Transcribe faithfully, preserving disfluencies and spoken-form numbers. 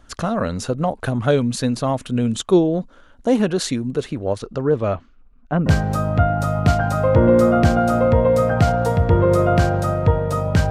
Clarence had not come home since afternoon school. They had assumed that he was at the river. And